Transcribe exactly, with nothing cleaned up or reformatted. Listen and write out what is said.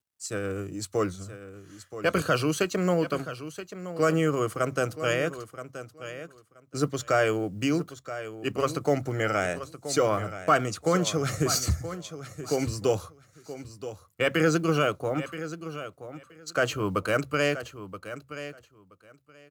использую. Я прихожу с этим ноутом, клонирую фронтенд-проект, запускаю билд, и просто комп умирает. Все, память кончилась, комп сдох. Я перезагружаю комп, скачиваю бэкэнд-проект,